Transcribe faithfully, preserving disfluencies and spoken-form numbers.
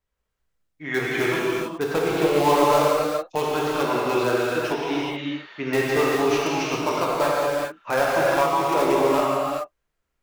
yürütüyordum ve tabii ki o arada kozmetik alanında özellikle çok iyi bir network oluşturmuştum. Fakat ben hayatın farklı bir alanına